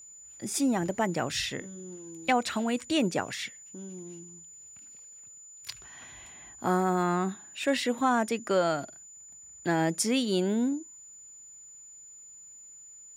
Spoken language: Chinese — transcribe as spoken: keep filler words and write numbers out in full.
信仰的绊脚石，要成为垫脚石。嗯，呃，说实话，这个呃指引